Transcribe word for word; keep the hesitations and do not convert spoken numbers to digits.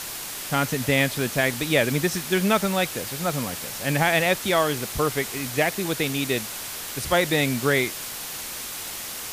constant dance for the tag. But yeah, I mean, this is there's nothing like this. There's nothing like this. And and F T R is the perfect, exactly what they needed, despite being great.